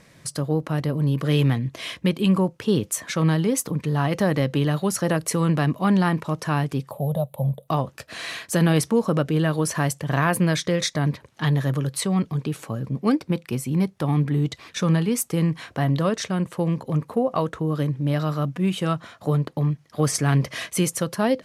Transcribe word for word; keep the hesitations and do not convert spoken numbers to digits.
Osteuropa der Uni Bremen. Mit Ingo Peetz, Journalist und Leiter der Belarus-Redaktion beim Online-Portal decoder punkt org. Sein neues Buch über Belarus heißt Rasender Stillstand, eine Revolution und die Folgen. Und mit Gesine Dornblüt, Journalistin beim Deutschlandfunk und Co-Autorin mehrerer Bücher rund um Russland. Sie ist zurzeit